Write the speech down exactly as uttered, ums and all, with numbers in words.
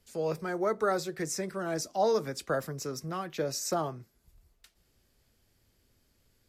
Well, if my web browser could synchronize all of its preferences, not just some.